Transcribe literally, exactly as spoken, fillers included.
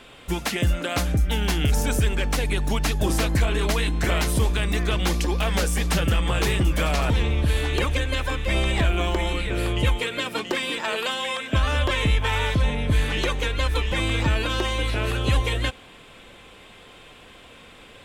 kugenda mm, sizingatege kuti uzakale weka soga niga mutu amazita na malenga. You can never be alone, you can never be alone, my baby. You can never be alone.